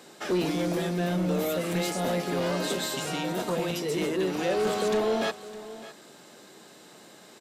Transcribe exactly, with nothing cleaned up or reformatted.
We remember a face like yours, you seem acquainted with those doors.